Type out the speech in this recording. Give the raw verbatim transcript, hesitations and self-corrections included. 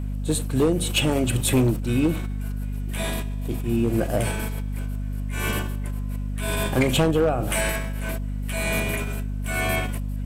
Just learn to change between D, the E and the A, and then change around.